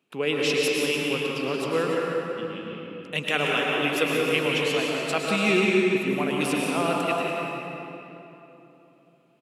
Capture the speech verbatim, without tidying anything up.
the way that she explained what the drugs were, and kind of like leaves them on the table, and she's like, it's up to you if you want to use them or not.